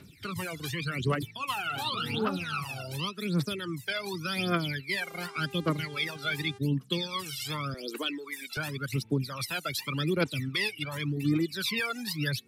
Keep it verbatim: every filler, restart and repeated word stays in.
Nosaltres veiem el Roger Sant Joan. Hola! Hola! Nosaltres estan en peu de guerra a tot arreu. Ahir els agricultors es van mobilitzar a diversos punts de l'estat. A Extremadura també hi va haver mobilitzacions i es